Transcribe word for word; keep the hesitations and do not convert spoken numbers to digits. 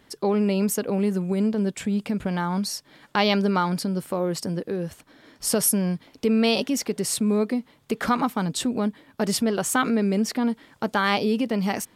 All names that only the wind and the tree can pronounce. I am the mountain, the forest and the earth. Så sådan, det magiske, det smukke, det kommer fra naturen, og det smelter sammen med menneskerne, og der er ikke den her